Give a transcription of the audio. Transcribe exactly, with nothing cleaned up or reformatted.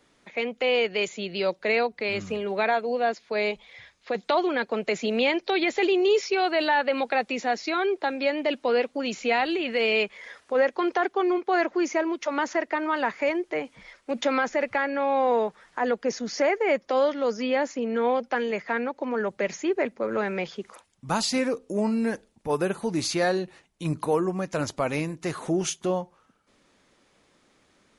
La gente decidió, creo que mm. sin lugar a dudas fue, fue todo un acontecimiento y es el inicio de la democratización también del Poder Judicial y de poder contar con un Poder Judicial mucho más cercano a la gente, mucho más cercano a lo que sucede todos los días y no tan lejano como lo percibe el pueblo de México. ¿Va a ser un Poder Judicial incólume, transparente, justo?